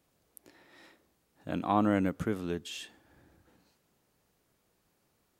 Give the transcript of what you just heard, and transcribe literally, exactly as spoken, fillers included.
an honor and a privilege